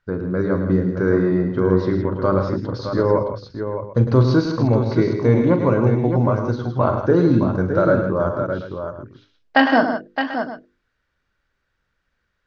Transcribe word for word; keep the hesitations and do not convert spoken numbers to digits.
del medio ambiente, de yo sí por toda la situación. Entonces, como que debería poner un poco más de su parte e intentar ayudarlos. Ajá.